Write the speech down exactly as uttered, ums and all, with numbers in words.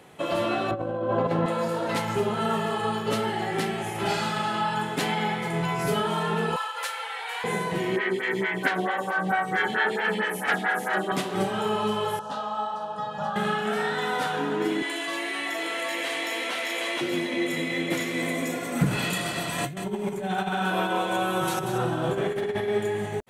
Nunca